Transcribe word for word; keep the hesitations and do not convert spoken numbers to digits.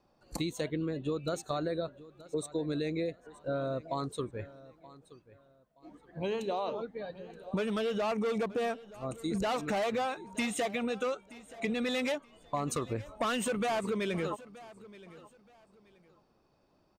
तीस सेकंड में जो दस खा लेगा उसको मिलेंगे पाँच सौ रुपये। पाँच सौ रुपये मजेदार मजेदार गोलगप्पे हैं। दस खाएगा तीस सेकंड में तो कितने मिलेंगे? पाँच सौ रुपये। पाँच सौ रुपये आपको मिलेंगे।